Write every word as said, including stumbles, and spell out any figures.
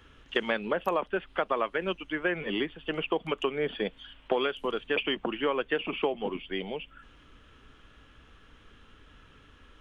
και μένουν μέσα, αλλά αυτές καταλαβαίνετε ότι δεν είναι λύσεις και εμείς το έχουμε τονίσει πολλές φορές και στο Υπουργείο αλλά και στους όμορους Δήμους.